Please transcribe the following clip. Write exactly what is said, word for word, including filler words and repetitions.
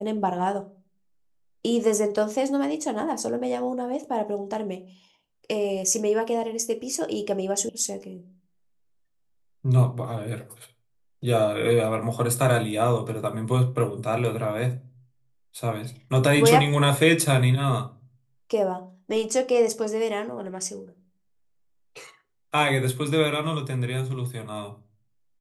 en embargado. Y desde entonces no me ha dicho nada, solo me llamó una vez para preguntarme eh, si me iba a quedar en este piso y que me iba a subir. O sea que. No, a ver, ya, eh, a lo mejor estará liado, pero también puedes preguntarle otra vez, ¿sabes? No te ha Voy dicho a. ninguna fecha ni nada. ¿Qué va? Me ha dicho que después de verano, lo más seguro. Ah, que después de verano lo tendrían solucionado.